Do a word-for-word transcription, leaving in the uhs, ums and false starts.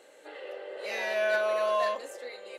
Yeah, yeah, now we know what that mystery meter